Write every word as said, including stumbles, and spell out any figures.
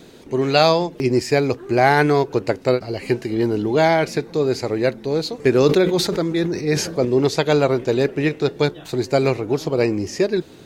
Por un lado, iniciar los planos, contactar a la gente que viene del lugar, ¿cierto? Desarrollar todo eso. Pero otra cosa también es cuando uno saca la rentabilidad del proyecto, después solicitar los recursos para iniciar el